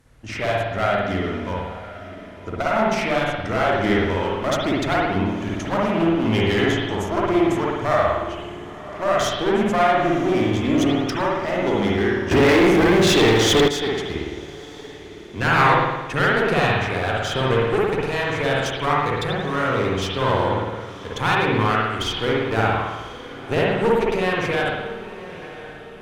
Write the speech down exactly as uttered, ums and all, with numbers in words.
Shaft drive gear of the boat. The bound shaft drive gear boat must be tightened to twenty newton meters for fourteen foot cars, plus thirty-five degrees using torque angle meter J thirty-six six sixty. Now, turn the camshaft so that with the camshaft sprocket temporarily installed, the timing mark is straight down. Then hook the camshaft